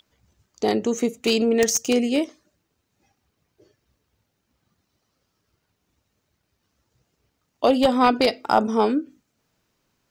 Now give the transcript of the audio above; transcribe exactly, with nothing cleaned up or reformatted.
Ten to fifteen minutes के लिए। और यहाँ पे अब हम